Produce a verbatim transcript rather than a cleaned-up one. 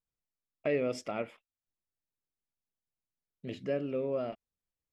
ايوه يا اسطى عارفه. مش ده اللي هو